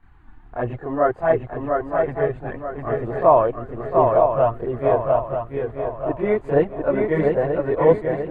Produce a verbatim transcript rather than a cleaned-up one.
As you can rotate, you can rotate into the side, into the side, the beauty of the beauty of the gooseneck, of the